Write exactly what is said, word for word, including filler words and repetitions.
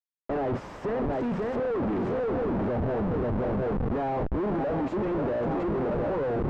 And I sent I sent you the home, the home. Now, we understand that in the world,